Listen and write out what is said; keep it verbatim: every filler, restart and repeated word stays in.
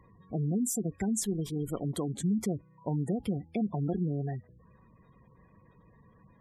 en mensen de kans willen geven om te ontmoeten, ontdekken en ondernemen.